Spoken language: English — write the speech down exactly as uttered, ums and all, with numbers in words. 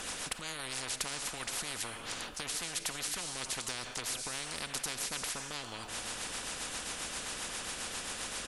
But Mary has typhoid fever. There seems to be so much of that this spring, and they sent for Mama.